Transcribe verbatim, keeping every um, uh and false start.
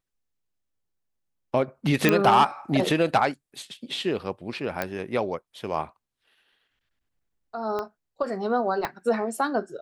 哦，你只能嗯，答，你只能答是是和不是，还是要我是吧？呃，或者您问我两个字还是三个字？